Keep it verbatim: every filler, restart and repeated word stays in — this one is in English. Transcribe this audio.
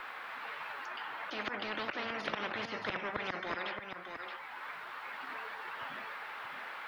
Do you ever doodle things on a piece of paper when you're bored? When you're bored?